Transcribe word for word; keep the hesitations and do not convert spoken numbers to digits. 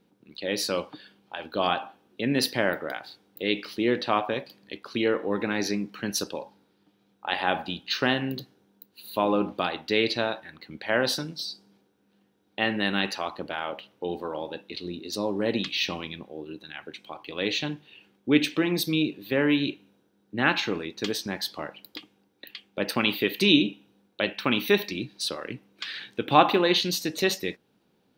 Okay, so I've got in this paragraph a clear topic, a clear organizing principle. I have the trend followed by data and comparisons, and then I talk about overall that Italy is already showing an older than average population, which brings me very naturally to this next part. By twenty fifty, by twenty fifty, sorry, the population statistic